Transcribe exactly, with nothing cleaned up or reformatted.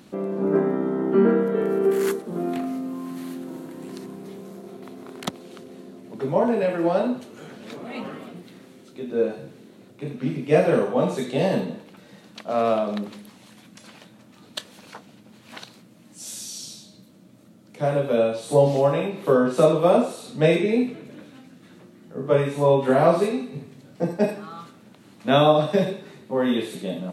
Well, good morning, everyone. Good morning. It's good to, good to be together once again. Um, it's kind of a slow morning for some of us, maybe. Everybody's a little drowsy. No, we're used to getting up.